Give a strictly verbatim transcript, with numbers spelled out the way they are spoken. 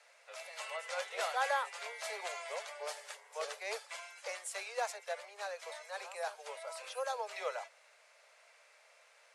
Sala. Un segundo, porque enseguida se termina de cocinar y queda jugosa. Si yo la bondiola